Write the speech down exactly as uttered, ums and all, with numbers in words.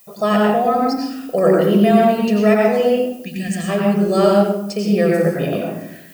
platforms or email me directly because I would love to hear from you.